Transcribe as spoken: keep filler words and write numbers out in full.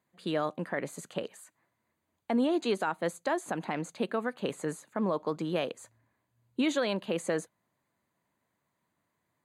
Peel, and Curtis's case. And the A G's office does sometimes take over cases from local D As, usually in cases